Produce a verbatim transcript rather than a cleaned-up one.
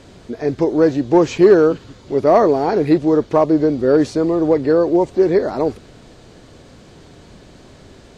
and put Reggie Bush here with our line, and he would have probably been very similar to what Garrett Wolfe did here. I don't